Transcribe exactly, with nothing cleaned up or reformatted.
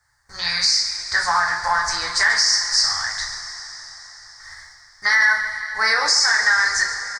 news divided by the adjacent side. Now, we also know that